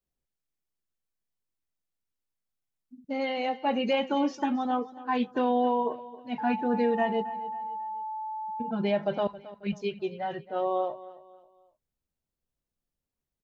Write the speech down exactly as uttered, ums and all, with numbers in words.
で、やっぱり冷凍したもの、解凍、ね、解凍で売られるので、やっぱ遠い地域になると、